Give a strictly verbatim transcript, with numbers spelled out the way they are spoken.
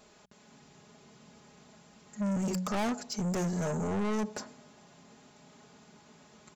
И как тебя зовут?